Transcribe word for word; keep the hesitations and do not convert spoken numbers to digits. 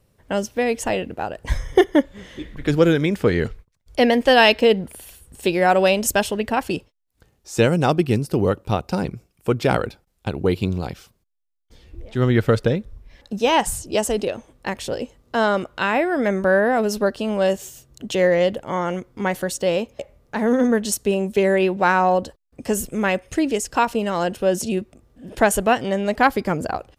And I was very excited about it. Because what did it mean for you? It meant that I could f- figure out a way into specialty coffee. Sarah now begins to work part-time for Jared at Waking Life. Yeah. Do you remember your first day? Yes. Yes, I do, actually. Um, I remember I was working with Jared on my first day. I remember just being very wowed because my previous coffee knowledge was you press a button and the coffee comes out.